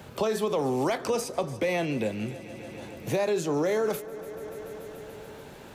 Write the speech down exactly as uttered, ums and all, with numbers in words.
Plays with a reckless abandon that is rare to